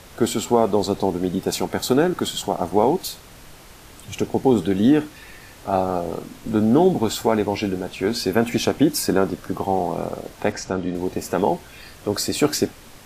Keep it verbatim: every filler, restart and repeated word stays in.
que ce soit dans un temps de méditation personnelle, que ce soit à voix haute. Je te propose de lire euh, de nombreuses fois l'évangile de Matthieu. C'est vingt-huit chapitres, c'est l'un des plus grands euh, textes hein, du Nouveau Testament. Donc c'est sûr que c'est